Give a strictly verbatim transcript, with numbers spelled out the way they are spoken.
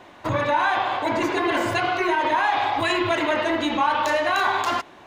हो जाए और जिसके अंदर शक्ति आ जाए वही परिवर्तन की बात करेगा।